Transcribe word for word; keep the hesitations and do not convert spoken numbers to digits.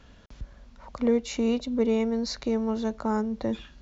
включить бременские музыканты